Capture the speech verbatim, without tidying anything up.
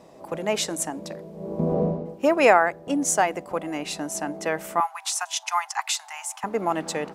Coordination Center. Here we are inside the Coordination Center, from which such joint action days can be monitored